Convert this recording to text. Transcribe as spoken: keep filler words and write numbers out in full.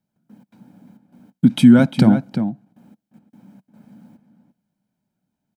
Tu attends. Tu attends.